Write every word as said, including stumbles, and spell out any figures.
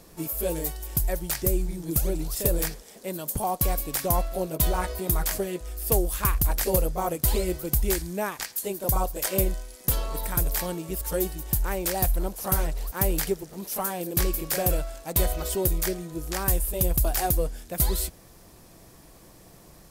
Be feeling. Every day we was really chilling in the park after dark, on the block in my crib. So hot, I thought about a kid, but did not think about the end. It's kinda funny, it's crazy. I ain't laughing, I'm crying. I ain't give up, I'm trying to make it better. I guess my shorty really was lying, saying forever. That's what she